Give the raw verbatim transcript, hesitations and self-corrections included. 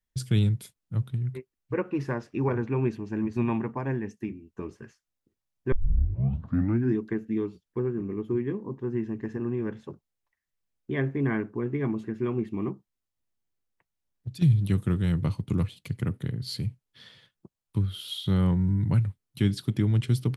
Es creyente. Ok, ok. Sí, pero quizás igual es lo mismo, es el mismo nombre para el destino. Entonces, uno yo digo que es Dios pues haciendo lo suyo, otros dicen que es el universo. Y al final, pues digamos que es lo mismo, ¿no? Sí, yo creo que bajo tu lógica, creo que sí. Pues um, bueno, yo he discutido mucho esto